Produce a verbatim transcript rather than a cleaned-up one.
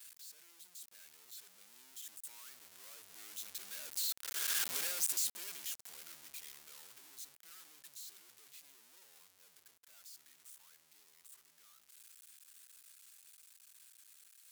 Setters and spaniels had been used to find and drive birds into nets, but as the Spanish pointer became known, it was apparently considered that he alone had the capacity to find game for the gun.